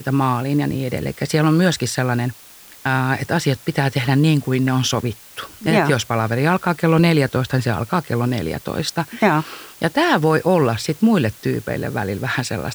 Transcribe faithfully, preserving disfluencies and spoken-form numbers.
maaliin ja niin edelleen. Siellä on myöskin sellainen, että asiat pitää tehdä niin kuin ne on sovittu. Että jos palaveri alkaa kello neljätoista, niin se alkaa kello neljätoista. Ja, ja tämä voi olla sitten muille tyypeille välillä vähän sellaista,